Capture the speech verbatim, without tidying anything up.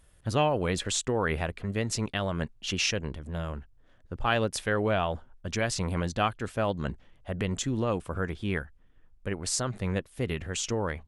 As always, her story had a convincing element she shouldn't have known. The pilot's farewell, addressing him as Doctor Feldman, had been too low for her to hear, but it was something that fitted her story.